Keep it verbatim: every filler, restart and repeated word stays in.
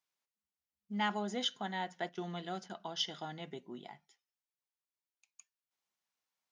نوازش کند و جملات عاشقانه بگوید.